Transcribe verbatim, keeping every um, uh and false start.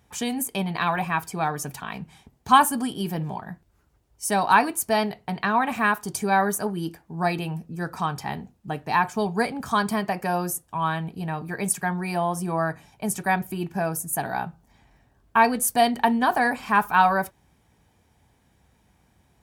options in an hour and a half, two hours of time, possibly even more. So I would spend an hour and a half to two hours a week writing your content, like the actual written content that goes on, you know, your Instagram reels, your Instagram feed posts, et cetera. I would spend another half hour of